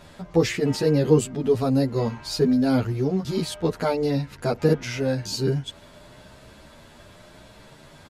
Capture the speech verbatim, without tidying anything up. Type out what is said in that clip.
poświęcenie rozbudowanego seminarium i spotkanie w katedrze z